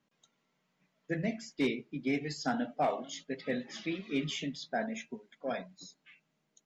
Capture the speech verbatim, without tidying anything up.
The next day he gave his son a pouch that held three ancient Spanish gold coins.